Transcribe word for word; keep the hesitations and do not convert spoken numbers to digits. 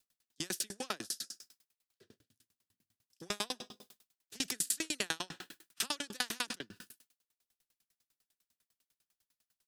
Yes, he was. Well, he can see now. How did that happen?